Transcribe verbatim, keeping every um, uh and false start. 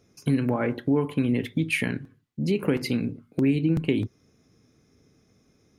in white working in a kitchen, decorating wedding cake.